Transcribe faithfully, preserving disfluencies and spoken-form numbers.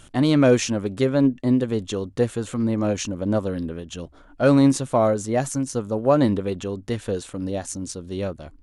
Any emotion of a given individual differs from the emotion of another individual, only insofar as the essence of the one individual differs from the essence of the other.